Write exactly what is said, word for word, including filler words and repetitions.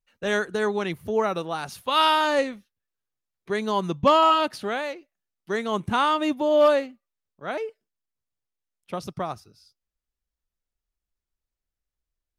They're they're winning four out of the last five. Bring on the Bucks, right? Bring on Tommy Boy, right? Trust the process.